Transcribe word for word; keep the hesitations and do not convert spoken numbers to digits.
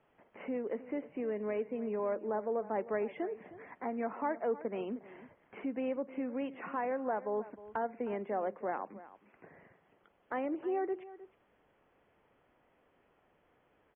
to assist you in raising your level of vibrations and your heart opening to be able to reach higher levels of the angelic realm. I am here to